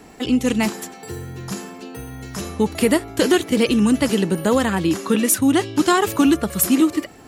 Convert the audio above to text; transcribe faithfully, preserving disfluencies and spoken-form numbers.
الإنترنت، وبكده تقدر تلاقي المنتج اللي بتدور عليه بكل سهولة وتعرف كل تفاصيله وتتأكد